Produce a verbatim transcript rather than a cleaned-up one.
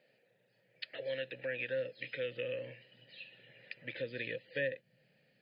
I wanted to bring it up because uh, because of the effect